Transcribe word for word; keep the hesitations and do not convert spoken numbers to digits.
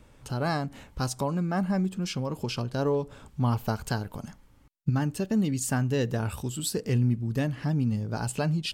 ترن، پس قانون من هم میتونه شما رو خوشحالتر و موفق‌تر کنه. منطق نویسنده در خصوص علمی بودن همینه و اصلا هیچ